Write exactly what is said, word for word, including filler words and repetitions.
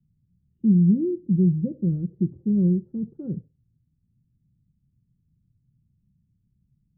She used the zipper to close her purse.